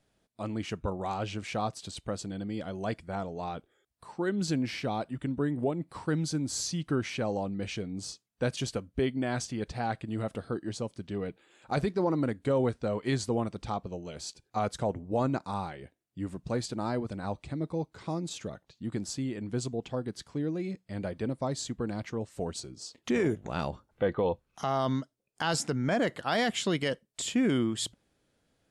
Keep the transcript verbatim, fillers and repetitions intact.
unleash a barrage of shots to suppress an enemy. I like that a lot. Crimson Shot, you can bring one Crimson Seeker Shell on missions. That's just a big nasty attack and you have to hurt yourself to do it. I think the one I'm going to go with, though, is the one at the top of the list. Uh, it's called One Eye. You've replaced an eye with an alchemical construct. You can see invisible targets clearly and identify supernatural forces. Dude. Wow. Very cool. Um, as the medic, I actually get two